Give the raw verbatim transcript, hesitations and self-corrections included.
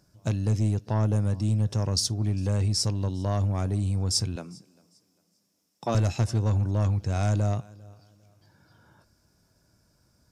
الذي طال مدينة رسول الله صلى الله عليه وسلم. قال حفظه الله تعالى: